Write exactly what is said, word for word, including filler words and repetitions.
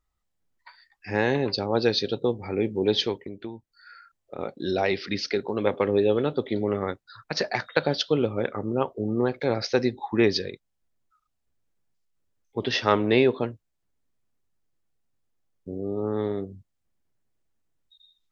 হ্যাঁ, যাওয়া যায়, সেটা তো ভালোই বলেছো, কিন্তু লাইফ রিস্কের কোনো ব্যাপার হয়ে যাবে না তো, কি মনে হয়? আচ্ছা, একটা কাজ করলে হয়, আমরা অন্য একটা রাস্তা দিয়ে ঘুরে যাই। ও তো সামনেই ওখান। হুম।